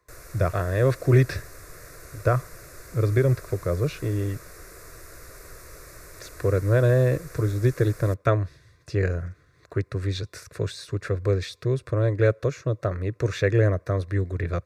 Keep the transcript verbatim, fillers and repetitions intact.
Да. А не в колите. Да, разбирам какво казваш и според мен е производителите на там, тия, които виждат какво ще се случва в бъдещето, според мен гледат точно на там. И Porsche гледа на там с биогоривата.